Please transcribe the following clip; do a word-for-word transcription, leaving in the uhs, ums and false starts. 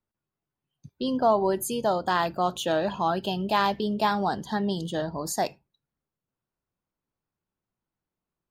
邊個會知道大角咀海景街邊間雲吞麵最好食